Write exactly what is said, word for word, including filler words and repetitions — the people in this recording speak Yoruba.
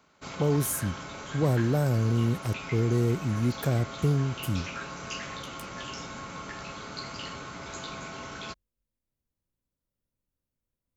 apá òsì wà láàárín àpẹẹrẹ ìyíká píǹkì.